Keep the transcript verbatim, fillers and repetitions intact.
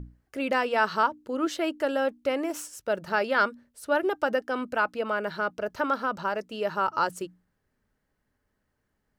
क्रीडायाः पुरुषैकल टेनिस् स्पर्धायां स्वर्णपदकं प्राप्यमानः प्रथमः भारतीयः आसीत्।